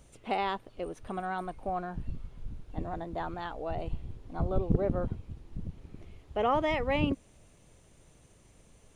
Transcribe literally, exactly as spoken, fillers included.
path. It was coming around the corner and running down that way in a little river. But all that rain